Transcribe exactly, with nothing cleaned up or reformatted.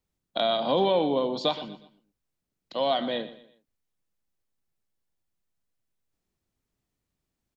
آه هو و- وصاحبه. هو عماد.